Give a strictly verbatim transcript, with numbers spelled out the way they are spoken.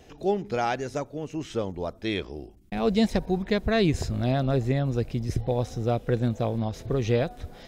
contrárias à construção do aterro. A audiência pública é para isso, né? Nós viemos aqui dispostos a apresentar o nosso projeto